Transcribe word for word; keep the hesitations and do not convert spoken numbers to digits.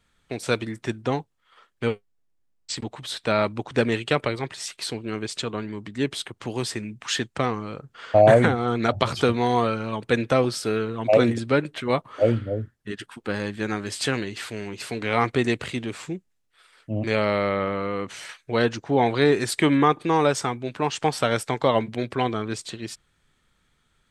responsabilité dedans, mais aussi beaucoup parce que tu as beaucoup d'Américains, par exemple, ici, qui sont venus investir dans l'immobilier, puisque pour eux, c'est une bouchée de pain, euh, Ah oui, un ah, bien sûr. appartement euh, en penthouse euh, en Ah plein oui, Lisbonne, tu vois. ah oui, ah oui. Et du coup, bah, ils viennent investir, mais ils font, ils font grimper les prix de fou. Mm. Mais euh, pff, ouais, du coup, en vrai, est-ce que maintenant, là, c'est un bon plan? Je pense que ça reste encore un bon plan d'investir ici.